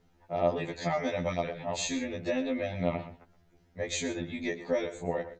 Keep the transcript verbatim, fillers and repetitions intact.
uh, leave a comment about it. I'll shoot an addendum and uh, make sure that you get credit for it.